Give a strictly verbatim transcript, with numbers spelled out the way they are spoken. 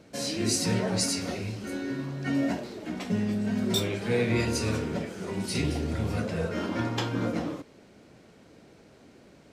Свистят по степи, только ветер крутит провода.